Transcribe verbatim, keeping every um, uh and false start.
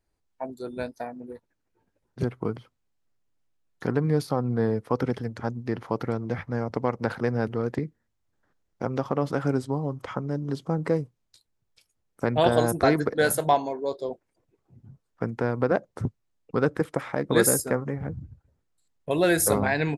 الحمد لله، انت عامل ايه؟ زي الفل. كلمني يس عن فترة الامتحان دي، الفترة اللي احنا يعتبر داخلينها دلوقتي. الكلام ده خلاص آخر أسبوع وامتحاننا الأسبوع الجاي. اه خلاص، فأنت انت طيب. عديت بيها سبع مرات اهو. فأنت بدأت بدأت تفتح حاجة، بدأت لسه. تعمل أي حاجة؟ والله لسه، مع اه. ان